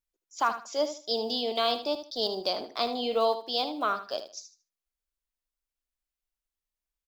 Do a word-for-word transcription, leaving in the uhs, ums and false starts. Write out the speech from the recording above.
success in the United Kingdom and European markets.